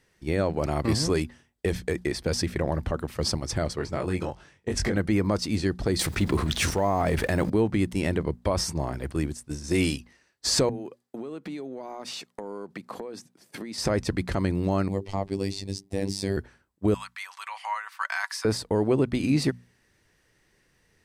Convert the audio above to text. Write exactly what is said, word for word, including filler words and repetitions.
Yale one, obviously, mm-hmm. if especially if you don't want to park in front of someone's house where it's not legal, it's going to be a much easier place for people who drive, and it will be at the end of a bus line. I believe it's the Z. So will it be a wash, or because three sites are becoming one where population is denser, will it be a little harder for access, or will it be easier?